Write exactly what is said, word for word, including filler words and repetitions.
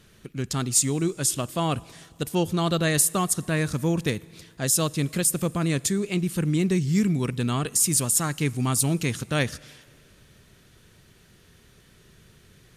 Luthandi Siolo is laat vaar. Dit volg nadat hy 'n staatsgetuie geword het. Hy sal teen Christopher Panayiotou en die vermeende huurmoordenaar Sizwasake Vumazonke getuig.